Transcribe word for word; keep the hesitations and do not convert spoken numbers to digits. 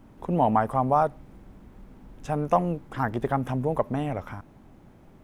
คุณหมอหมายความว่าฉันต้องหากิจกรรมทำร่วมกับแม่เหรอคะ